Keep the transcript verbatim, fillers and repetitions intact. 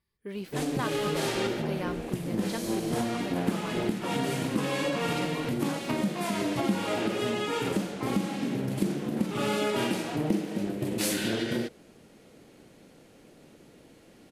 refund ꯂꯥꯛꯄꯗ ꯀꯌꯥꯝ ꯀꯨꯏꯅ ꯆꯪꯒꯅꯤ ꯑꯃꯗꯤ ꯀꯃꯥꯏꯅ